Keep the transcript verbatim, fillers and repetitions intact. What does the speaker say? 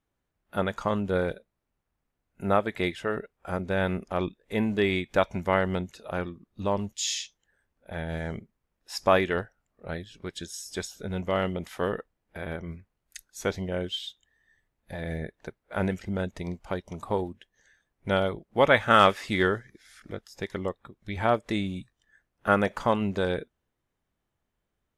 Anaconda Navigator, and then I'll in the that environment I'll launch um, Spider, right, which is just an environment for um, setting out uh, the, and implementing Python code. Now what I have here, if, let's take a look, we have the Anaconda